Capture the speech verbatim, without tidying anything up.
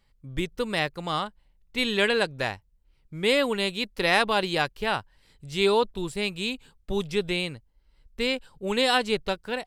वित्त मैह्‌कमा ढिल्लड़ लगदा ऐ। में उ'नें गी त्रै बारी आखेआ जे ओह् तुसें गी पुज्ज देन, ते उ'नें अजें तक्कर